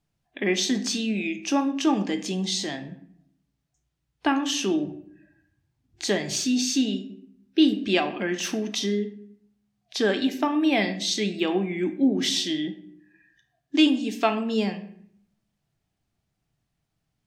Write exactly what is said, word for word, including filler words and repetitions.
而是基于庄重的精神。当属枕嬉戏，必表而出之，这一方面是由于务实，另一方面